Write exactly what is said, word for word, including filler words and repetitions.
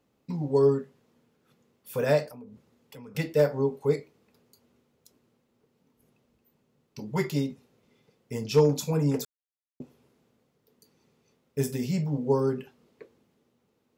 word for that. I'm, I'm gonna get that real quick. The wicked in Job twenty and twenty is the Hebrew word